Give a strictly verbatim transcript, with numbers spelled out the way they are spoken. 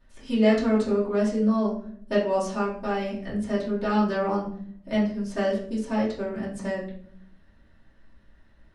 He led her to a grassy knoll that was hard by, and sat her down thereon, and himself beside her, and said,